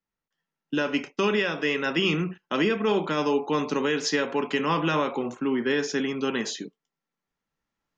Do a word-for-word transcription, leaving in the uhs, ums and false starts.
La victoria de Nadine había provocado controversia porque no hablaba con fluidez el indonesio.